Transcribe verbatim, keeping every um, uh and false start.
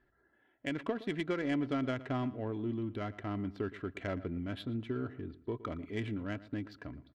And of course, if you go to Amazon dot com or Lulu dot com and search for Kevin Messenger, his book on the Asian rat snakes comes